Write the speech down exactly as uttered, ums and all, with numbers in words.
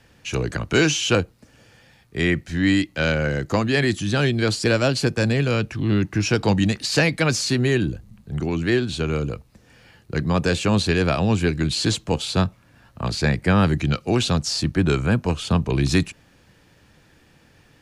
sur le campus. Et puis, euh, combien d'étudiants à l'Université Laval cette année, là, tout, tout ça combiné? cinquante-six mille. Une grosse ville, ça, là. là. L'augmentation s'élève à onze virgule six pour cent en cinq ans, avec une hausse anticipée de vingt pour cent pour les étudiants.